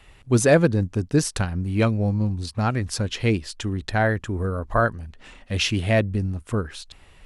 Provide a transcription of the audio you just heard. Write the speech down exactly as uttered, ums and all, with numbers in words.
It was evident that this time the young woman was not in such haste to retire to her apartment as she had been the first.